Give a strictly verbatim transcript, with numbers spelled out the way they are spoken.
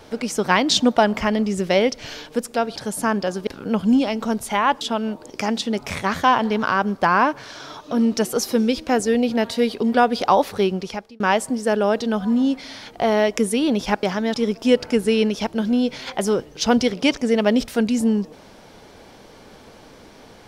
wirklich so reinschnuppern kann in diese Welt, wird es, glaube ich, interessant. Also noch nie ein Konzert, schon ganz schöne Kracher an dem Abend da. Und das ist für mich persönlich natürlich unglaublich aufregend. Ich habe die meisten dieser Leute noch nie äh, gesehen. Ich hab, wir haben ja dirigiert gesehen. Ich habe noch nie, also schon dirigiert gesehen, aber nicht von diesen